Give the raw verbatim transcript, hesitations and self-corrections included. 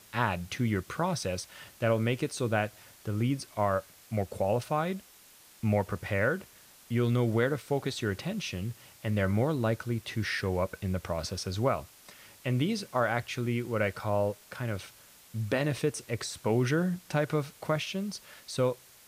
add to your process that'll make it so that the leads are more qualified, more prepared, you'll know where to focus your attention, and they're more likely to show up in the process as well. And these are actually what I call kind of benefits exposure type of questions. So